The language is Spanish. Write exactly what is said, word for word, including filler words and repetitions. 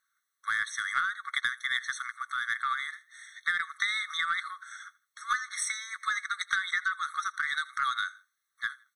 puede ser mi madre, porque también tiene acceso a mis cuentas de Mercado Libre. Le pregunté, mi mamá dijo, puede que sí, puede que no, que estaba mirando algunas cosas, pero yo no he comprado nada. ¿Ya?